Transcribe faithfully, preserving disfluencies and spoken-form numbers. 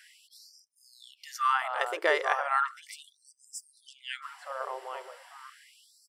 design. Uh, I think I, I have an article. Sort of online.